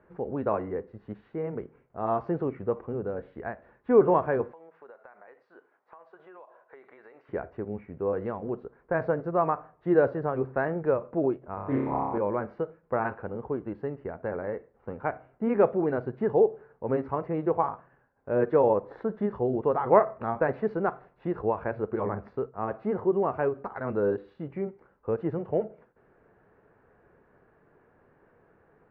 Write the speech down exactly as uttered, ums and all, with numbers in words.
富，味道也极其鲜美啊，深受许多朋友的喜爱。鸡肉中啊还有丰富的蛋白质，常吃鸡肉可以给人体啊提供许多营养物质。但是你知道吗？鸡的身上有三个部位啊，不要乱吃，不然可能会对身体啊带来损害。第一个部位呢是鸡头，我们常听一句话，呃叫吃鸡头做大官啊，但其实呢鸡头啊还是不要乱吃啊，鸡头中啊还有大量的细菌和寄生虫。